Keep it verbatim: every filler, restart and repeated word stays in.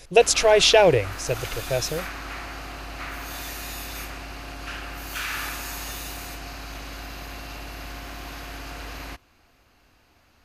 "Let's try shouting," said the professor.